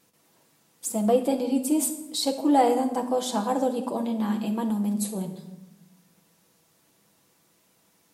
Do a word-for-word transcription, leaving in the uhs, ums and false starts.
Zenbaiten iritziz, sekula edandako sagardorik onena eman omen zuen.